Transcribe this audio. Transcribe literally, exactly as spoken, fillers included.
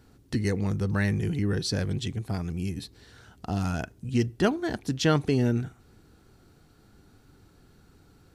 to get one of the brand new Hero sevens you can find them used. Uh, you don't have to jump in